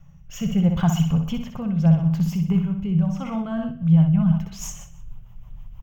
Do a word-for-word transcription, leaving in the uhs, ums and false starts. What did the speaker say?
C'était les principaux titres que nous allons tout de suite développer dans ce journal. Bienvenue à tous.